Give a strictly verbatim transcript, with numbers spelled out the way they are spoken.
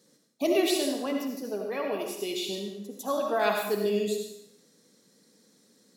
Henderson went into the railway station to telegraph the news